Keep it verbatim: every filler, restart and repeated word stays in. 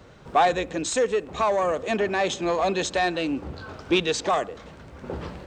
by the concerted power of international understanding be discarded.